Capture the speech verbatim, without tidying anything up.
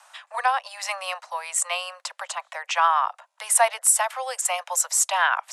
We're not using the employee's name to protect their job. They cited several examples of staff,